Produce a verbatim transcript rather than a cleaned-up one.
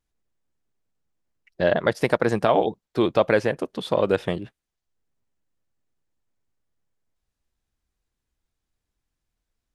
É, mas tu tem que apresentar ou tu, tu apresenta ou tu só defende?